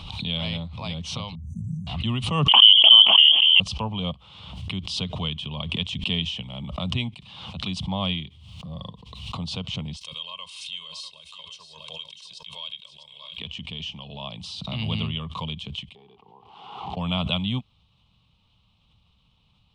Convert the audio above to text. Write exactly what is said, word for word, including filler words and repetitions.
Yeah, right? yeah, like, yeah exactly. So you refer to that's probably a good segue to like education, and I think at least my uh, conception is that a lot of U S like culture war politics is divided along like educational lines, and mm-hmm. whether you're college educated or or not, and you